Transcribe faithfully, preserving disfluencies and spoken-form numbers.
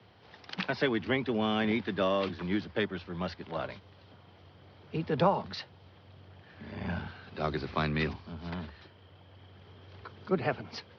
I say we drink the wine, eat the dogs, and use the papers for musket lotting. Eat the dogs? Yeah, a dog is a fine meal. Uh-huh. Good heavens.